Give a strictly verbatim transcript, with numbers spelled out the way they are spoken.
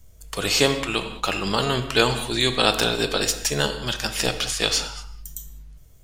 Por ejemplo, Carlomagno empleó a un judío para traer de Palestina mercancías preciosas.